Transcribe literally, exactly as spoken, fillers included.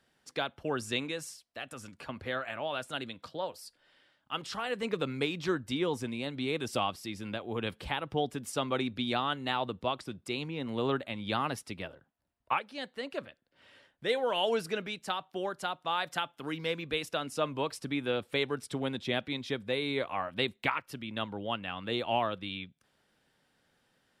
It's got Porzingis. That doesn't compare at all. That's not even close. I'm trying to think of the major deals in the N B A this offseason that would have catapulted somebody beyond now the Bucks with Damian Lillard and Giannis together. I can't think of it. They were always going to be top four, top five, top three, maybe based on some books to be the favorites to win the championship. They are, they've got to be number one now, and they are the